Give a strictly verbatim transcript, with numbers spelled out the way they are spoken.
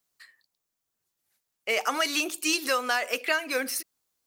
Eee, ama link değil de onlar ekran görüntüsü